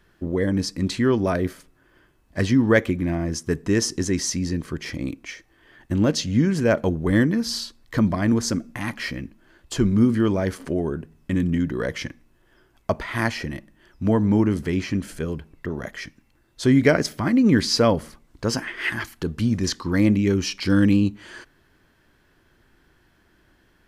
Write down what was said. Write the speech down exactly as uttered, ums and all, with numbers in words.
awareness into your life as you recognize that this is a season for change. And let's use that awareness combined with some action to move your life forward in a new direction, a passionate, more motivation-filled direction. So you guys, finding yourself doesn't have to be this grandiose journey.